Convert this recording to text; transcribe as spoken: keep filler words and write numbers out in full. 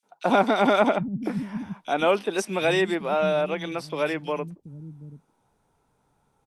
انا قلت الاسم غريب، يبقى الراجل نفسه غريب برضه.